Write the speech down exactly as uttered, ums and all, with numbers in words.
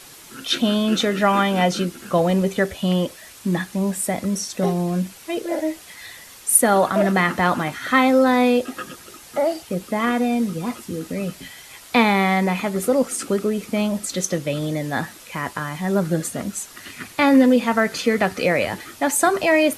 change your drawing as you go in with your paint. Nothing's set in stone, right, River? So I'm gonna map out my highlight, get that in. Yes, you agree. And I have this little squiggly thing. It's just a vein in the cat eye. I love those things. And then we have our tear duct area. Now some areas